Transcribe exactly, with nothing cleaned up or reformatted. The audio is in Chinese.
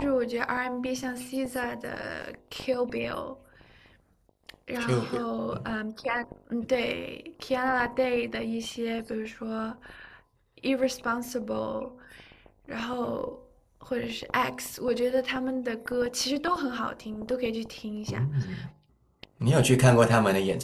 就是我觉得 R and B 像 S Z A 的 Kill Bill， 然后嗯 ，Kiana 嗯对 Kiana Day 的一些，比如说 Irresponsible， 然后或者是 X， 我觉得他们的歌其实都很好听，都可以去听一下。嗯，你有去看过他们的演